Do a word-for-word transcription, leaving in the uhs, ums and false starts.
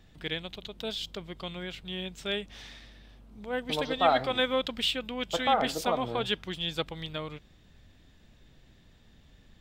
gry, no to to też to wykonujesz mniej więcej. Bo jakbyś no tego tak. nie wykonywał, to byś się odłączył tak, i byś tak, w samochodzie później zapominał.